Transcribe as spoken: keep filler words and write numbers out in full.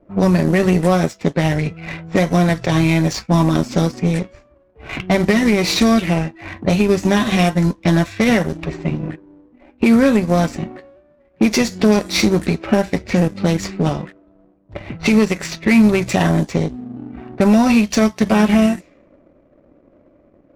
woman really was to Barry, said one of Diana's former associates. And Barry assured her that he was not having an affair with the singer. He really wasn't. He just thought she would be perfect to replace Flo. She was extremely talented. The more he talked about her,